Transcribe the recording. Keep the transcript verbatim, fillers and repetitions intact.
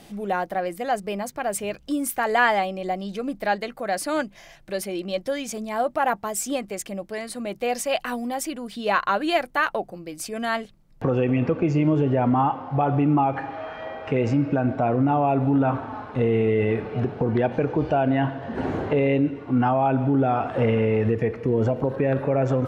a través de las venas para ser instalada en el anillo mitral del corazón, procedimiento diseñado para pacientes que no pueden someterse a una cirugía abierta o convencional. El procedimiento que hicimos se llama Valvin-Mac, que es implantar una válvula eh, por vía percutánea en una válvula eh, defectuosa propia del corazón.